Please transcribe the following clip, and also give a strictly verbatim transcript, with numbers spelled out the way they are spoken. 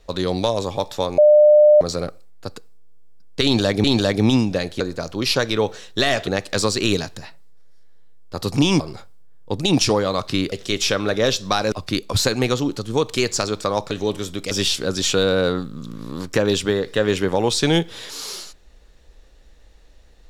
stadionba, az a hatvan ezer, tehát tényleg, tényleg mindenki akreditált újságíró, lehet, hogy ez az élete. Tehát ott nincs, ott nincs olyan, aki egy-két semleges, bár ez, aki még az új, tehát volt kétszázötven akkor, hogy volt közöttük, ez is, ez is kevésbé, kevésbé valószínű.